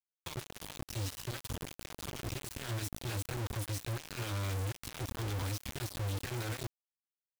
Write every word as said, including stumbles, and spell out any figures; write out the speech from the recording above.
investi la scène professionnelle euh, en train de rester sur le week-end avec